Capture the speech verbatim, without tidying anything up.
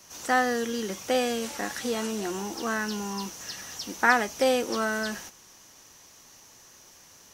giờ li là tê cả khi mình nhóm qua mù ba là tê qua